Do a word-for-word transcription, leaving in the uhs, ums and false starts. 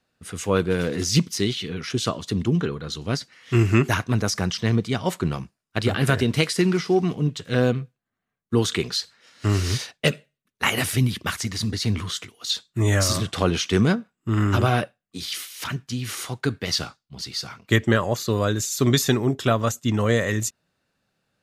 für Folge siebzig, äh, Schüsse aus dem Dunkel oder sowas, mhm. da hat man das ganz schnell mit ihr aufgenommen. Hat ihr okay. einfach den Text hingeschoben und ähm, los ging's. Mhm. Äh, leider finde ich, macht sie das ein bisschen lustlos. Ja. Das ist eine tolle Stimme, mhm. aber ich fand die Focke besser, muss ich sagen. Geht mir auch so, weil es ist so ein bisschen unklar, was die neue Elsie